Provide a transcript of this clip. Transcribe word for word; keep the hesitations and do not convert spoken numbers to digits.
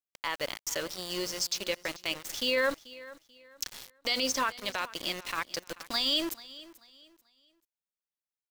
evident. So he uses two different things here. Then he's talking about the impact of the planes.